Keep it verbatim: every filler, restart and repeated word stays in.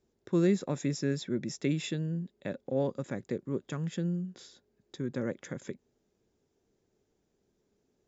police officers will be stationed at all affected road junctions to direct traffic